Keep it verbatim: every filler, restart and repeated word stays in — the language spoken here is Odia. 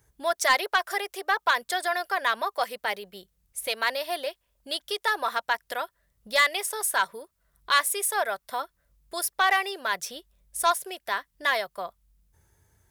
ମୋ ଚାରିପାଖରେ ଥିବା ପାଞ୍ଚ ଜଣଙ୍କ ନାମ କହିପାରିବି, ସେମାନେ ହେଲେ ନିକିତା ମହାପାତ୍ର, ଜ୍ଞାନେଶ ସାହୁ, ଆଶିଷ ରଥ, ପୁଷ୍ପାରାଣୀ ମାଝୀ, ସସ୍ମିତା ନାୟକ ।